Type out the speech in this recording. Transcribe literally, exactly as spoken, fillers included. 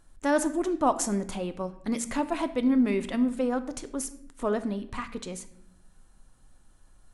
There was a wooden box on the table, and its cover had been removed and revealed that it was full of neat packages.